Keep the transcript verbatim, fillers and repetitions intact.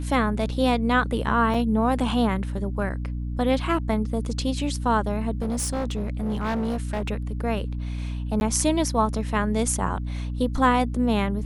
found that he had not the eye nor the hand for the work. But it happened that the teacher's father had been a soldier in the army of Frederick the Great, and as soon as Walter found this out, he plied the man with